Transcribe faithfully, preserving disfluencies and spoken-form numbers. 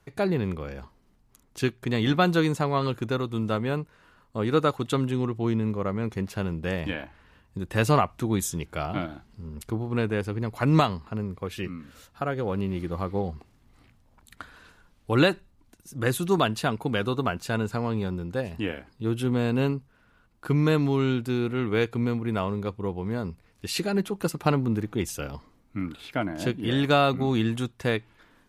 헷갈리는 거예요. 즉 그냥 일반적인 상황을 그대로 둔다면 어, 이러다 고점 징후를 보이는 거라면 괜찮은데 예. 이제 대선 앞두고 있으니까 예. 음, 그 부분에 대해서 그냥 관망하는 것이 음. 하락의 원인이기도 하고 원래 매수도 많지 않고 매도도 많지 않은 상황이었는데 예. 요즘에는 급매물들을 왜 급매물이 나오는가 물어보면 시간에 쫓겨서 파는 분들이 꽤 있어요. 음, 시간에. 즉 예. 일 가구 음. 일 주택